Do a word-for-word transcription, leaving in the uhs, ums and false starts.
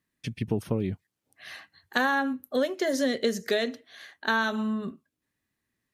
should people follow you? Um, LinkedIn is, is good. Um,